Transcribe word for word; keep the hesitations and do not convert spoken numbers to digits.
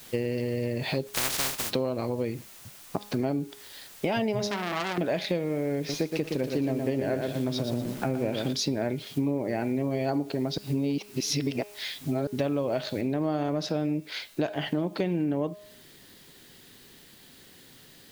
حته الدول العربيه. تمام، يعني مثلا من الاخر في سكه ثلاثين أربعين الف مثلا، خمسين الف، مو يعني ممكن مثلا نسيب ده لو اخر. انما مثلا لا، احنا ممكن نوضح